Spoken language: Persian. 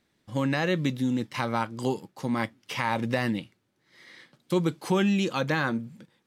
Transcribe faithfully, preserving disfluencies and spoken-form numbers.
هنر بدون توقع کمک کردنه. تو به کلی آدم